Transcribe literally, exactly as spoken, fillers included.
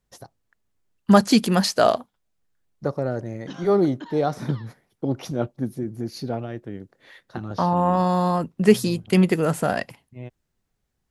した。街行きました。だからね、夜行って朝の飛行機なんて全然知らないという悲しい。あー、ぜひ行ってみてください。ね